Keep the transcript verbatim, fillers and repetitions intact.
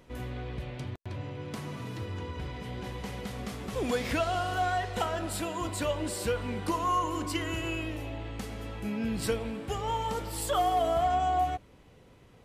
为何爱判处终身孤寂？真不错。